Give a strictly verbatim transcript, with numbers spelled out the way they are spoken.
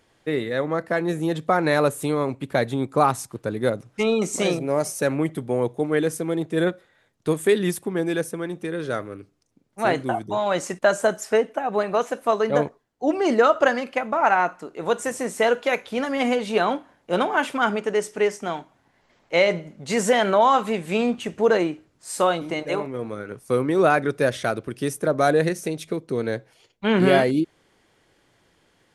Sei, é uma carnezinha de panela, assim, um picadinho clássico, tá ligado? Sim, Mas, sim. nossa, é muito bom. Eu como ele a semana inteira. Tô feliz comendo ele a semana inteira já, mano. Sem Ué, tá dúvida. bom. Aí se tá satisfeito, tá bom. Igual você falou, ainda. Então, O melhor pra mim é que é barato. Eu vou te ser sincero que aqui na minha região, eu não acho marmita desse preço, não. É dezenove, vinte por aí. Só, então, entendeu? meu mano, foi um milagre eu ter achado, porque esse trabalho é recente que eu tô, né? E Uhum. aí